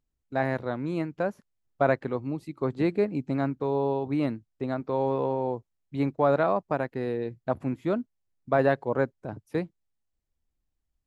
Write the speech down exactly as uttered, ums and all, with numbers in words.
las herramientas para que los músicos lleguen y tengan todo bien, tengan todo bien cuadrado para que la función vaya correcta, ¿sí?